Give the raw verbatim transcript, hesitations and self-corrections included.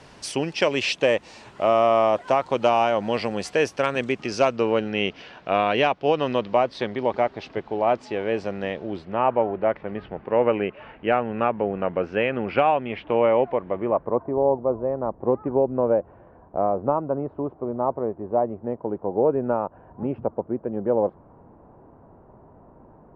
sunčalište, uh, tako da evo, možemo i s te strane biti zadovoljni. Uh, ja ponovno odbacujem bilo kakve špekulacije vezane uz nabavu, dakle mi smo proveli javnu nabavu na bazenu. Žao mi je što je oporba bila protiv ovog bazena, protiv obnove. Uh, znam da nisu uspjeli napraviti zadnjih nekoliko godina ništa po pitanju Bjelovarskog